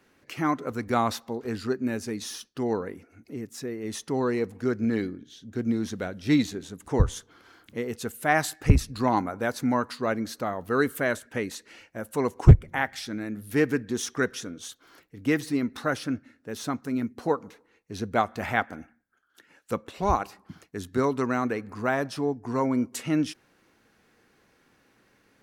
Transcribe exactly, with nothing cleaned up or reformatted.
account of the gospel is written as a story. It's a, a story of good news, good news about Jesus, of course. It's a fast-paced drama. That's Mark's writing style, very fast-paced, uh, full of quick action and vivid descriptions. It gives the impression that something important is about to happen. The plot is built around a gradual growing tension